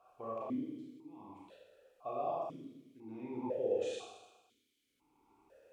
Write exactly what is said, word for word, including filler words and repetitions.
were used a lot in the name of horse.